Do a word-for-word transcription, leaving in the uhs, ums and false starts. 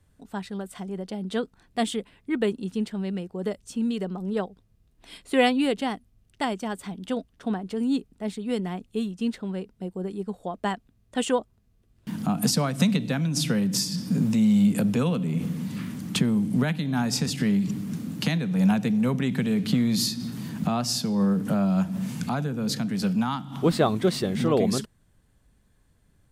发生了惨烈的战争，但是日本已经成为美国的亲密的盟友。虽然越战代价惨重，充满争议，但是越南也已经成为美国的一个伙伴。他说 uh, So I think it demonstrates the ability to recognize history candidly, and I think nobody could accuse us or uh, either of those countries of not. 我想这显示了我们